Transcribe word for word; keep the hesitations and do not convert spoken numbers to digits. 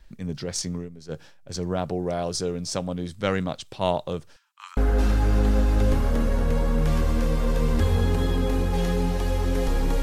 in the dressing room as a as a rabble rouser and someone who's very much part of.